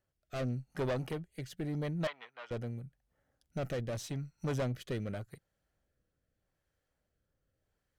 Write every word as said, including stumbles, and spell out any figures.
आं गोबां खेब एक्सपेरिमेन्ट नायनो नाजादोंमोन, नाथाय दासिम मोजां फिथाइ मोनाखै।